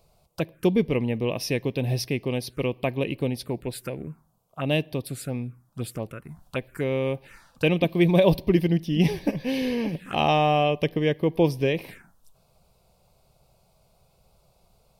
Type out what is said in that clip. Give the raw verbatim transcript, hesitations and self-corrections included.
tak to by pro mě byl asi jako ten hezký konec pro takhle ikonickou postavu. A ne to, co jsem dostal tady. Tak to je jenom takový moje odplivnutí a takový jako povzdech.